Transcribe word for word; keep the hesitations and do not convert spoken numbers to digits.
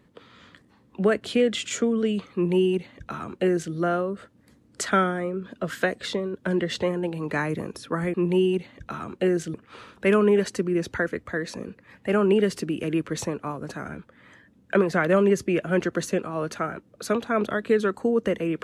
what kids truly need um, is love, time, affection, understanding, and guidance, right? Need um, is, they don't need us to be this perfect person. They don't need us to be eighty percent all the time. I mean, sorry, they don't need us to be one hundred percent all the time. Sometimes our kids are cool with that eighty